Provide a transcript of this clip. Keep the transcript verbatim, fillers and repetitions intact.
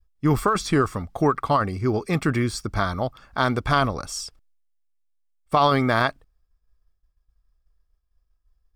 You'll first hear from Court Carney, who will introduce the panel and the panelists. Following that,